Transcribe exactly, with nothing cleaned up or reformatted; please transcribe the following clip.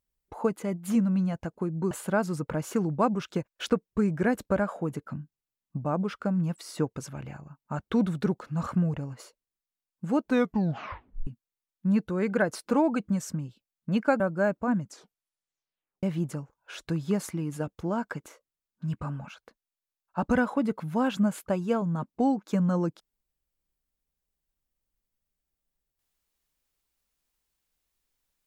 Хоть один у меня такой был, сразу запросил у бабушки, чтоб поиграть пароходиком. Бабушка мне все позволяла, а тут вдруг нахмурилась. Вот это уж. Не то играть, трогать не смей. Никогда, дорогая память. Я видел, что если и заплакать, не поможет. А пароходик важно стоял на полке на лаке.